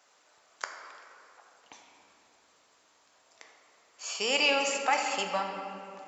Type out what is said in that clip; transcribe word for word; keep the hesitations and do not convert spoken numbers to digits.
сириус спасибо.